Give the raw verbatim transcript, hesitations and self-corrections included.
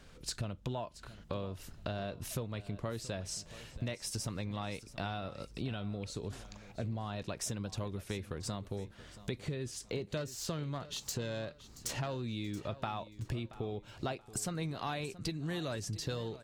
kind of block of uh, the filmmaking process next to something like uh, you know, more sort of admired like cinematography, for example, because it does so much to tell you about people. Like something I didn't realise until